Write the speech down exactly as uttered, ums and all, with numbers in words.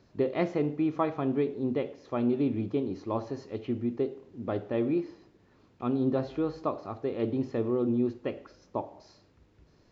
The S and P five hundred index finally regained its losses attributed by tariffs on industrial stocks after adding several news tech stocks